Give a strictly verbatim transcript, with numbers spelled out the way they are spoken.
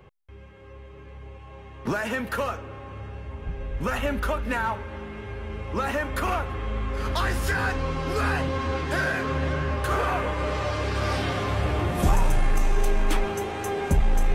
Let him cook. Let him cook now. Let him cook. I said let him cook.